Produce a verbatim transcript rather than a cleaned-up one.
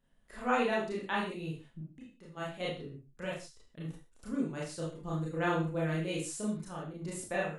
cried out in agony, beat my head and breast, and threw myself upon the ground, where I lay some time in despair.